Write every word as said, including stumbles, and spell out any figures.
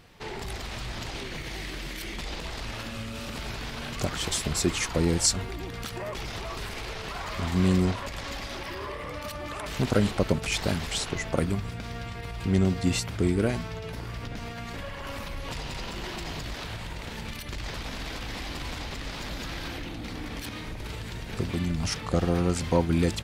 Так, сейчас у нас Этич появится в меню. Ну, про них потом почитаем. Сейчас тоже пройдем. Минут десять поиграем. Чтобы немножко разбавлять